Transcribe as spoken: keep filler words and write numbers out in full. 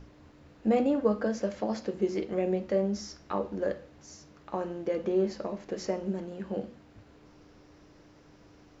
many workers are forced to visit remittance outlets on their days off to send money home